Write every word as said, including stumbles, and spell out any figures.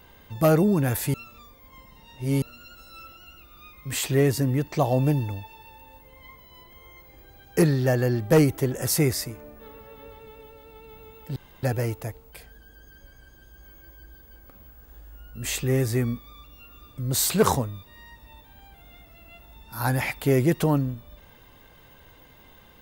بارونة فيه، هي مش لازم يطلعوا منه إلا للبيت الأساسي، لبيتك. مش لازم نصلخن عن حكايتهم